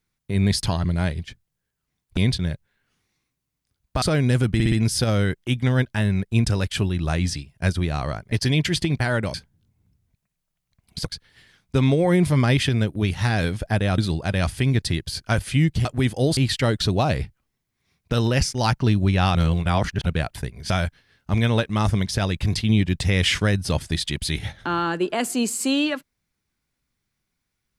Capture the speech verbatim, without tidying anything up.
in this time and age, the internet. But also never been so ignorant and intellectually lazy as we are right now. It's an interesting paradox. The more information that we have at our at our fingertips, a few we've all strokes away, the less likely we are to know about things. So I'm going to let Martha McSally continue to tear shreds off this gypsy. Uh, the S E C, of